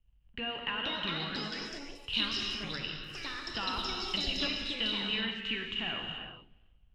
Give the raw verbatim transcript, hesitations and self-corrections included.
Go out of doors, count three. Stop and pick up the stone nearest to your toe.